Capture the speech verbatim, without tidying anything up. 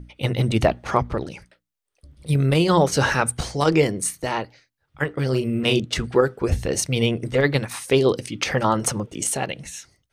and, and do that properly. You may also have plugins that aren't really made to work with this, meaning they're going to fail if you turn on some of these settings.